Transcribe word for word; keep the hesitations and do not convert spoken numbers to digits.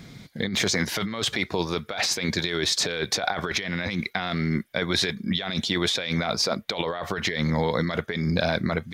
Interesting. For most people, the best thing to do is to to average in, and I think um, it was it Yannick you were saying that's that dollar averaging, or it might have been uh, it might have